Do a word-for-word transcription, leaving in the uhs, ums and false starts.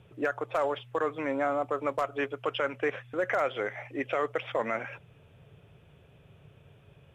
jako całość porozumienia na pewno bardziej wypoczętych lekarzy i cały personel.